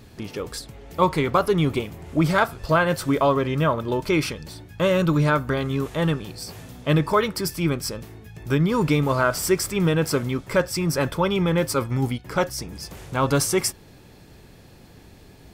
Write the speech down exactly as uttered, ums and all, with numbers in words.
these jokes. Okay, about the new game. We have planets we already know and locations, and we have brand new enemies. And according to Stevenson, the new game will have sixty minutes of new cutscenes and twenty minutes of movie cutscenes. Now does sixty